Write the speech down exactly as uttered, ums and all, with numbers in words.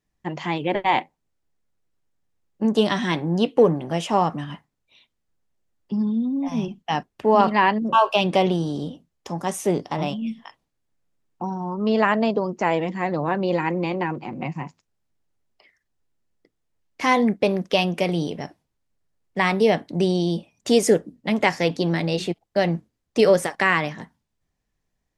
อาหารไทยก็ได้จริงๆอาหารญี่ปุ่นก็ชอบนะคะอืใช่มแบบพวกมีร้านข้าวแกงกะหรี่ทงคัตสึอะอ๋อไรอย่างเงี้ยค่ะอ๋อมีร้านในดวงใจไหมคะหรือว่ามีร้านแนะนำแอมไหมคะถ้าเป็นแกงกะหรี่แบบร้านที่แบบดีที่สุดตั้งแต่เคยกินมาในชีวิตเกินที่โอซาก้าเลยค่ะ